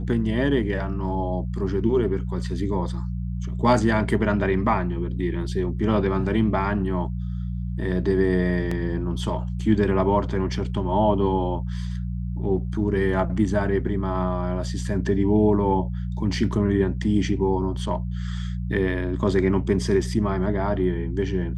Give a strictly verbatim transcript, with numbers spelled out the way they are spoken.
compagniere che hanno procedure per qualsiasi cosa, cioè quasi anche per andare in bagno, per dire, se un pilota deve andare in bagno, eh, deve, non so, chiudere la porta in un certo modo, oppure avvisare prima l'assistente di volo con cinque minuti di anticipo, non so, eh, cose che non penseresti mai magari, e invece